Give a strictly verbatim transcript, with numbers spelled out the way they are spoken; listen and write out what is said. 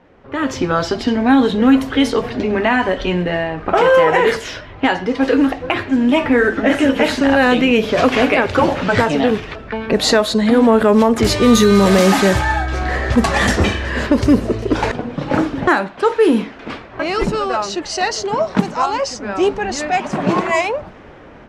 was dat ze normaal dus nooit fris of limonade in de pakketten oh, hebben. Dus ja, dit wordt ook nog echt een lekker, lekker echt een uh, dingetje. Oké, okay, okay, nou, kom op, we gaan het doen. Ik heb zelfs een heel mooi romantisch inzoom momentje. Nou, toppie. Heel veel succes nog met alles. Diepe respect voor iedereen.